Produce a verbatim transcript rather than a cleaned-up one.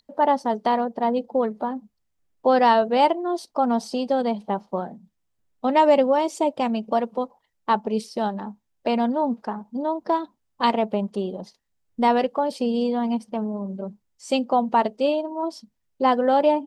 para saltar otra disculpa por habernos conocido de esta forma. Una vergüenza que a mi cuerpo aprisiona, pero nunca, nunca arrepentidos de haber coincidido en este mundo, sin compartirnos la gloria